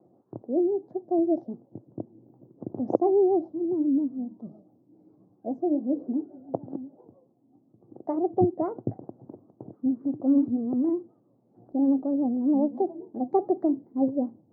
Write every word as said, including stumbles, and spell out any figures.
tiene otra dirección. Esta dirección no, no es esto. Ese lo ves, ¿no? Cartoon Cat. No sé cómo se llama. Ya no me acuerdo el nombre. Es que, acá tocan. Ahí ya.